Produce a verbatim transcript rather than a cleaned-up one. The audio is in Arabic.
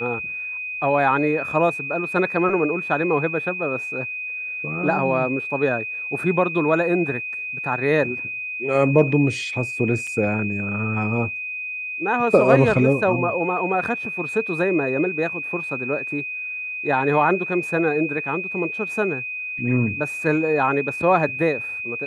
اه هو يعني خلاص بقاله سنة كمان وما نقولش عليه موهبة شابة بس. لا هو مش طبيعي. وفي برضو الولا اندريك بتاع الريال. آه، برضو مش حاسه لسه يعني آه. ما هو طب صغير خلي لسه وما آه. وما وما اخدش فرصته زي ما يامال بياخد فرصة دلوقتي. يعني هو عنده كام سنة؟ اندريك عنده تمنتاشر سنة. مم. بس ال- يعني بس هو هداف ما